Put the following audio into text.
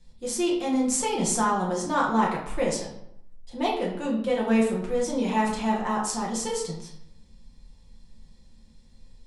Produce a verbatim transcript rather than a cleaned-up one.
You see, an insane asylum is not like a prison. To make a good getaway from prison, you have to have outside assistance.